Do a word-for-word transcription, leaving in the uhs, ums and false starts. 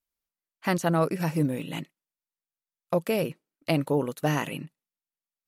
Hän sanoo yhä hymyillen. Okei, en kuullut väärin.